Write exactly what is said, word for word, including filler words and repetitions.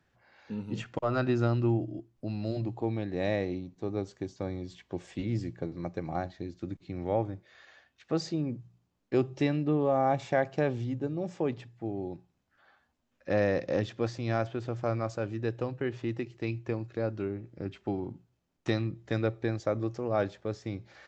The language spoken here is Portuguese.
E, Uhum. tipo, analisando o o mundo como ele é e todas as questões, tipo, físicas, matemáticas, tudo que envolvem, tipo assim, eu tendo a achar que a vida não foi, tipo, é, é tipo assim, as pessoas falam, nossa, a vida é tão perfeita que tem que ter um criador. Eu, tipo, tendo, tendo a pensar do outro lado, tipo assim.